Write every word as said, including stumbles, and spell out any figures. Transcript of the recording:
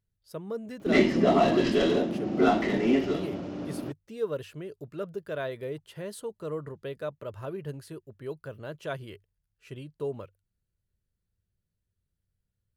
संबंधित राज्यों और केंद्र लक्ष्य प्राप्ति के लिए इस वित्तीय वर्ष में उपलब्ध कराए गए छः सौ करोड़ रुपये का प्रभावी ढंग से उपयोग करना चाहिए श्री तोमर।